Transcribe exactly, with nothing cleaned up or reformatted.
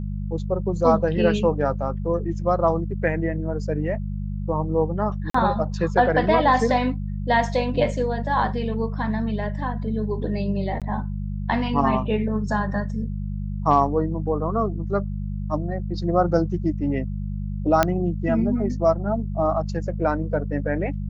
उस पर कुछ ज्यादा ही ओके। रश हो गया था। तो इस बार राहुल की पहली एनिवर्सरी है, तो हम लोग ना हाँ, मतलब अच्छे से और पता करेंगे। है और लास्ट फिर टाइम लास्ट टाइम कैसे हुआ था, आधे लोगों को खाना मिला था, आधे लोगों को नहीं मिला था। हाँ अनइनवाइटेड लोग ज्यादा थे। हाँ, वही मैं बोल रहा हूँ ना, मतलब हमने पिछली बार गलती की थी, ये प्लानिंग नहीं किया हमने। तो हम्म इस बार ना हम अ, अच्छे से प्लानिंग करते हैं पहले,